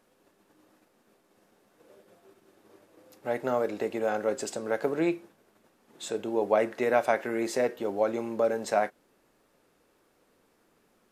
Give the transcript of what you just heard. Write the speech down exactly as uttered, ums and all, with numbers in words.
Right now it will take you to Android system recovery. So do a wipe data factory reset, your volume buttons act